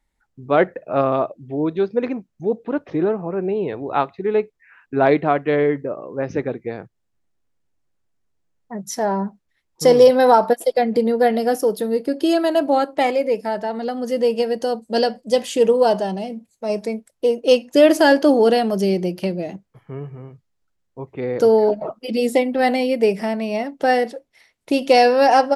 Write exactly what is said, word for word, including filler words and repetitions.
But वो जो उसमें, लेकिन वो पूरा थ्रिलर हॉरर नहीं है, वो एक्चुअली लाइक लाइट हार्टेड वैसे करके है। अच्छा, हम्म। चलिए मैं वापस से कंटिन्यू करने का सोचूंगी, क्योंकि ये मैंने बहुत पहले देखा था। मतलब मुझे देखे हुए तो मतलब जब शुरू हुआ था ना, आई थिंक एक, एक डेढ़ साल तो हो रहे हैं मुझे ये देखे हुए। हम्म। हम्म। ओके तो ओके। अभी रिसेंट मैंने ये देखा नहीं है, पर ठीक है। अब